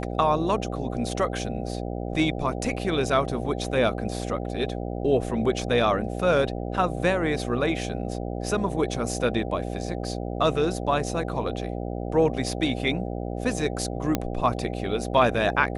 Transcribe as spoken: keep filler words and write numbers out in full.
are logical constructions. The particulars out of which they are constructed, or from which they are inferred, have various relations, some of which are studied by physics, others by psychology. Broadly speaking, physics group particulars by their act